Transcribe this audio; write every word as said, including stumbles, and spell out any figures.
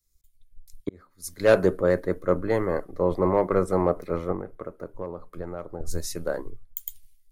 Их взгляды по этой проблеме должным образом отражены в протоколах пленарных заседаний.